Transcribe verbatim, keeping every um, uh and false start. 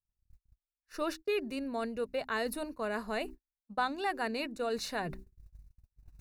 ষষ্ঠীর দিন মণ্ডপে আয়োজন করা হয় বাংলা গানের জলসার